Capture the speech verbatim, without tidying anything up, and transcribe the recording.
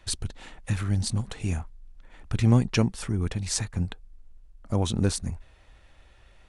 but Everin's not here. But he might jump through at any second. I wasn't listening.